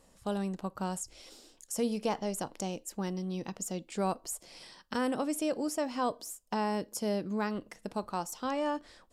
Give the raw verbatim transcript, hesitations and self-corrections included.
following the podcast, so you get those updates when a new episode drops. And obviously it also helps uh, to rank the podcast higher